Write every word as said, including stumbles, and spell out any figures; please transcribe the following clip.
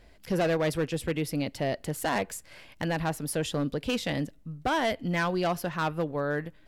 because otherwise we're just reducing it to, to sex, and that has some social implications. But now we also have the word